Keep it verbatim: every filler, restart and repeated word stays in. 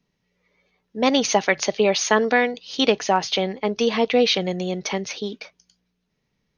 Many suffered severe sunburn, heat exhaustion, and dehydration in the intense heat.